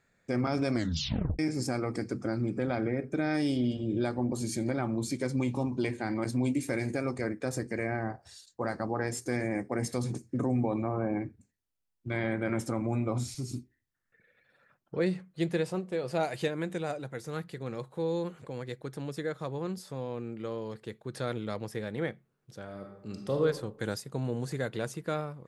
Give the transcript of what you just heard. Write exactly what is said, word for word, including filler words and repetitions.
Temas de melodías, o sea, lo que te transmite la letra y la composición de la música es muy compleja, ¿no? Es muy diferente a lo que ahorita se crea por acá, por este, por estos rumbos, ¿no? De, de, de nuestro mundo. Oye, qué interesante. O sea, generalmente la- las personas que conozco como que escuchan música de Japón son los que escuchan la música de anime. O sea, mm, todo eso, pero así como música clásica.